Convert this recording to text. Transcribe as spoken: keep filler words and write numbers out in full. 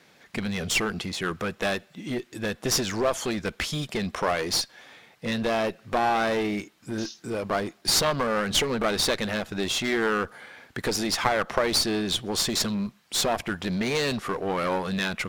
given the uncertainties here, but that it, that this is roughly the peak in price, and that by the, the, by summer and certainly by the second half of this year, because of these higher prices, we'll see some softer demand for oil and natural